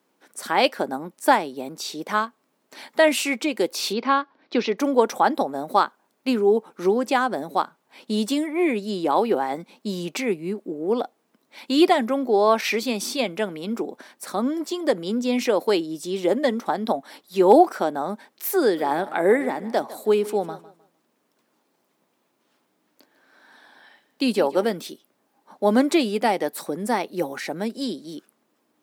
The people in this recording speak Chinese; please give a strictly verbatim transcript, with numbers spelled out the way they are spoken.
才可能再言其他。但是这个其他就是中国传统文化，例如儒家文化，已经日益遥远，以至于无了。一旦中国实现宪政民主，曾经的民间社会以及人文传统有可能自然而然地恢复吗？第九个问题，我们这一代的存在有什么意义？